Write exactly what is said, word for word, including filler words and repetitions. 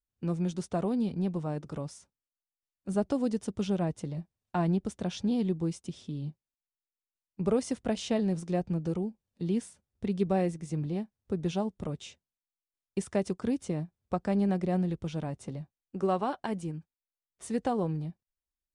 но в междусторонней не бывает гроз. Зато водятся пожиратели, а они пострашнее любой стихии. Бросив прощальный взгляд на дыру, лис, пригибаясь к земле, побежал прочь. Искать укрытие, пока не нагрянули пожиратели. Глава один. Цветоломня.